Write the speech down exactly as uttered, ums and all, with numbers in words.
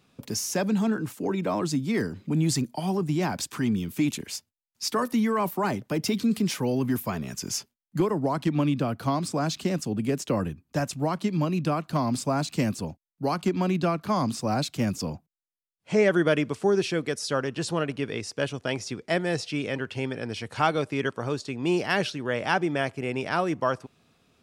up to seven hundred forty dollars a year when using all of the app's premium features. Start the year off right by taking control of your finances. Go to rocketmoney.com slash cancel to get started. That's rocketmoney.com slash cancel. rocketmoney.com slash cancel. Hey everybody, before the show gets started, just wanted to give a special thanks to M S G Entertainment and the Chicago Theater for hosting me, Ashley Ray, Abby McEnany, Allie Barth.